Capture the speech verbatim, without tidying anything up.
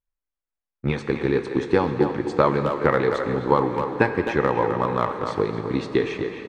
Несколько лет спустя он был представлен королевскому двору и так очаровал монарха своими блестящими